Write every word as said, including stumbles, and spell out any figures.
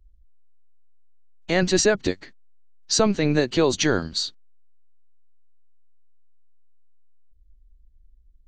Antiseptic. Something that kills germs.